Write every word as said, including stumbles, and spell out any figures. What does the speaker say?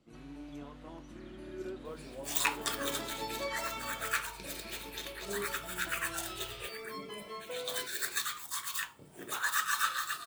Y entends-tu le vol noir?